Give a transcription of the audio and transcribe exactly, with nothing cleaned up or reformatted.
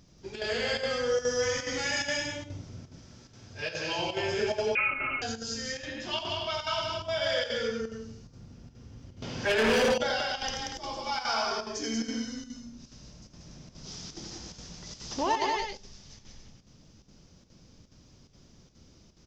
Never, amen. As long as it won't the city talk about the weather. And it won't back talk about it too. What?